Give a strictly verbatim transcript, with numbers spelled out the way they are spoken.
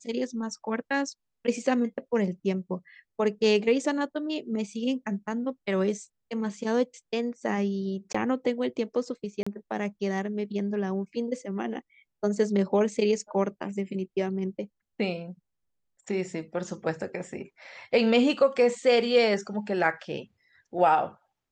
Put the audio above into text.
series más cortas precisamente por el tiempo, porque Grey's Anatomy me sigue encantando, pero es demasiado extensa y ya no tengo el tiempo suficiente para quedarme viéndola un fin de semana. Entonces, mejor series cortas, definitivamente. Sí, sí, sí, por supuesto que sí. En México, ¿qué serie es como que la que, wow?